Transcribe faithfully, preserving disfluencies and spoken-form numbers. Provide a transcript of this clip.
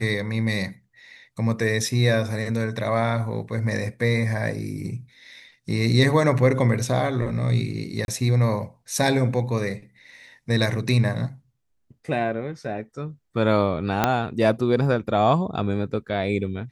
que a mí me, como te decía, saliendo del trabajo, pues me despeja y, y, y es bueno poder conversarlo, ¿no? Y, y así uno sale un poco de, de la rutina, ¿no? Claro, exacto. Pero nada, ya tú vienes del trabajo, a mí me toca irme.